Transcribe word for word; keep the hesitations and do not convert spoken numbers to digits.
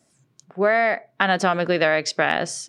where anatomically they're expressed